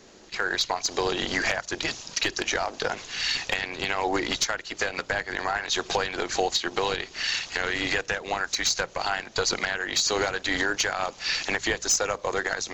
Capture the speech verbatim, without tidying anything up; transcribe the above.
carry responsibility. You have to get get the job done, and you know we, you try to keep that in the back of your mind as you're playing to the fullest of your ability. You know, you get that one or two step behind, it doesn't matter. You still got to do your job, and if you have to set up other guys to